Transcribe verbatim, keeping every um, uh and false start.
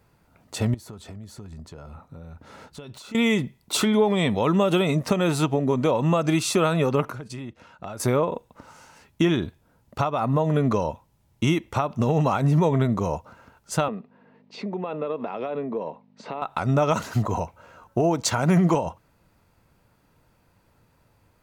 재밌어, 재밌어, 진짜. 네. 자, 칠이칠공님, 얼마 전에 인터넷에서 본 건데, 엄마들이 싫어하는 여덟 가지 아세요? 일. 밥 안 먹는 거. 이. 밥 너무 많이 먹는 거. 삼. 친구 만나러 나가는 거. 사. 안 나가는 거. 오. 자는 거.